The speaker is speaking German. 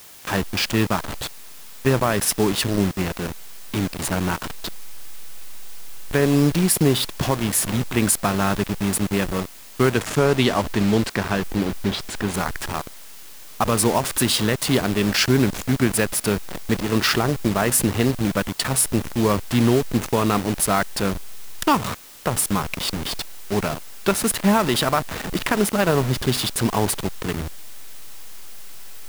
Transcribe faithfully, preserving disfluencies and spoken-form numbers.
halten still Wand. Wer weiß, wo ich ruhen werde in dieser Nacht. Wenn dies nicht Poggys Lieblingsballade gewesen wäre, würde Ferdy auch den Mund gehalten und nichts gesagt haben. Aber so oft sich Letty an den schönen Flügel setzte, mit ihren schlanken weißen Händen über die Tasten fuhr, die Noten vornahm und sagte, »Ach, das mag ich nicht« oder »Das ist herrlich, aber ich kann es leider noch nicht richtig zum Ausdruck bringen«,